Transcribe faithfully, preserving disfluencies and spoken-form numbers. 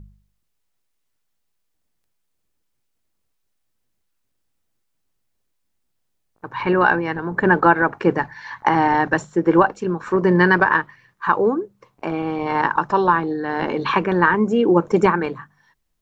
طب حلو قوي، انا ممكن اجرب كده. آه بس دلوقتي المفروض ان انا بقى هقوم آه اطلع ال- الحاجة اللي عندي وابتدي اعملها.